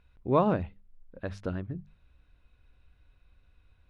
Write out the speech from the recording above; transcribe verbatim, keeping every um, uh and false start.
Why? Asked Diamond.